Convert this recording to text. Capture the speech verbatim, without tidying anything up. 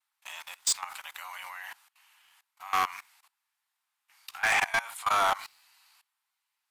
and it's not going to go anywhere. Um, I have uh,